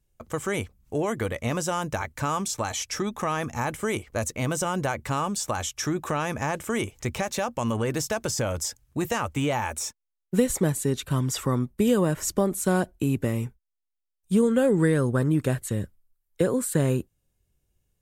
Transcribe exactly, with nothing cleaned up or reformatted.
for free. Or go to amazon.com slash true crime ad free. That's amazon.com slash true crime ad free to catch up on the latest episodes without the ads. This message comes from B O F sponsor eBay. You'll know real when you get it. It'll say